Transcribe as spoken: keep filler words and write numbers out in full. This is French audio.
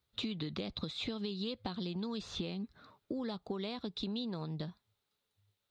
d'être surveillé par les Noétiens ou la colère qui m'inonde.